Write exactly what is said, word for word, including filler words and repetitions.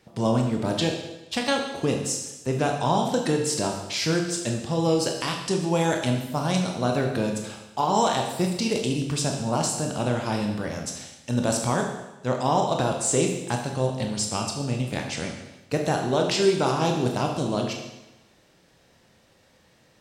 Blowing your budget? Check out Quince. They've got all the good stuff, shirts and polos, activewear, and fine leather goods, all at fifty to eighty percent less than other high-end brands. And the best part? They're all about safe, ethical, and responsible manufacturing. Get that luxury vibe without the luxury.